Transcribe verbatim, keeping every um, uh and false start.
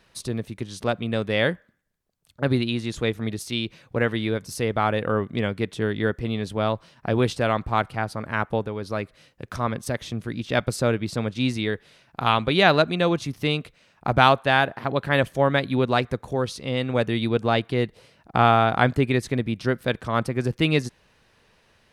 And if you could just let me know there, that'd be the easiest way for me to see whatever you have to say about it, or, you know, get your, your opinion as well. I wish that on podcasts on Apple, there was like a comment section for each episode. It'd be so much easier. Um, but yeah, let me know what you think about that, how, what kind of format you would like the course in, whether you would like it. Uh, I'm thinking it's going to be drip-fed content, because the thing is,